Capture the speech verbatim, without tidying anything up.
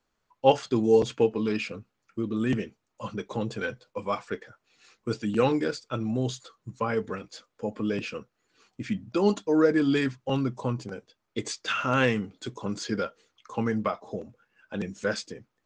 of the world's population will be living on the continent of Africa, with the youngest and most vibrant population. If you don't already live on the continent, it's time to consider coming back home and investing